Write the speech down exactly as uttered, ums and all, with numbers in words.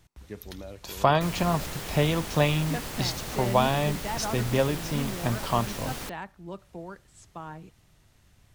diplomatic. The function of the tail plane is to provide stability and control. Look for spy.